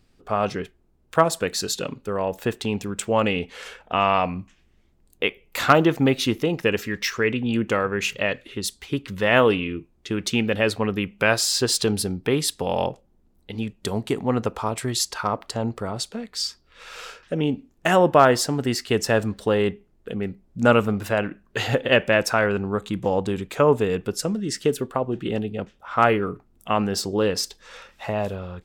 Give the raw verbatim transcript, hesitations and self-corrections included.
Padres prospect system. They're all fifteen through twenty. Um, it kind of makes you think that if you're trading Yu Darvish at his peak value to a team that has one of the best systems in baseball, and you don't get one of the Padres' top ten prospects? I mean, Alibi, some of these kids haven't played. I mean, none of them have had at-bats higher than rookie ball due to COVID, but some of these kids would probably be ending up higher on this list had uh,